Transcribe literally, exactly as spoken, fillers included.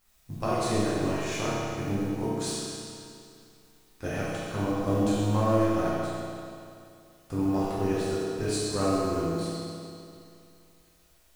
biting at my sharp-hidden hooks. They have to come unto my light. The motley is that this ground lives.